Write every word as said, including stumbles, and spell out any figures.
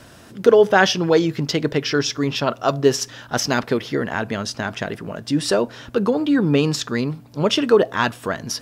good old-fashioned way you can take a picture, screenshot of this uh, snap code here and add me on Snapchat if you want to do so. But going to your main screen, I want you to go to Add Friends.